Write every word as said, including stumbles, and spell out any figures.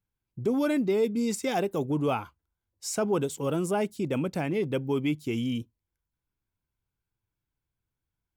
Duk wurin da ya bi sai a riƙa guduwa, saboda tsoron zaki da mutane da dabbobi ke yi.